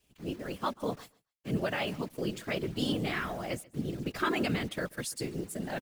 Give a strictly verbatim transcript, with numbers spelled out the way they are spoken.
I can be very helpful in what I hopefully try to be now as, you know, becoming a mentor for students, and that